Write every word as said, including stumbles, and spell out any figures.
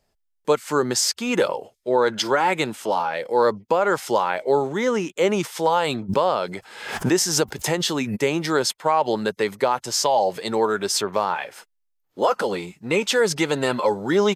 But for a mosquito, or a dragonfly, or a butterfly, or really any flying bug, this is a potentially dangerous problem that they've got to solve in order to survive. Luckily, nature has given them a really